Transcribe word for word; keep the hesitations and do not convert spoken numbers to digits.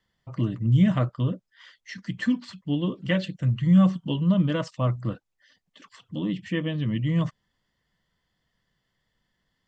Haklı. Niye haklı? Çünkü Türk futbolu gerçekten dünya futbolundan biraz farklı. Türk futbolu hiçbir şeye benzemiyor. Dünya